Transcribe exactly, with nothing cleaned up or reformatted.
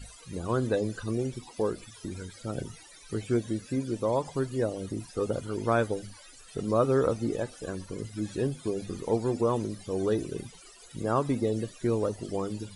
now and then coming to court to see her son, where she was received with all cordiality, so that her rival, the mother of the ex-emperor, whose influence was overwhelming so lately, now began to feel like one to